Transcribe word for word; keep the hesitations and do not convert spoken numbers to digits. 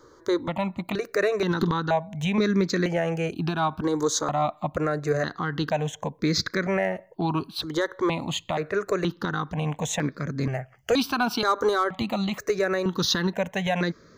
पे बटन पे क्लिक करेंगे ना तो बाद आप जीमेल में चले जाएंगे। इधर आपने वो सारा अपना जो है आर्टिकल उसको पेस्ट करना है और सब्जेक्ट में उस टाइटल को लिखकर आपने इनको सेंड कर देना है। तो इस तरह से आपने आर्टिकल लिखते जाना, इनको सेंड करते जाना।